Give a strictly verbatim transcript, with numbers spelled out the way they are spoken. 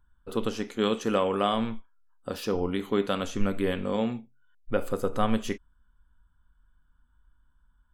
ההפצות השקריות של העולם אשר הוליכו את האנשים לגיהנום בהפצתם את שקר